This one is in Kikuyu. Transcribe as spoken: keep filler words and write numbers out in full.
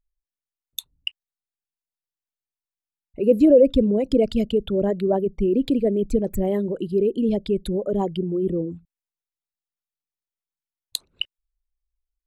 Gĩthiũrũrĩ kĩmwe kĩrĩa kĩhakĩtwo rangi wa gĩtĩri kĩriganĩtio na triangle igĩrĩ iria ihakĩtwo rangi mũirũ.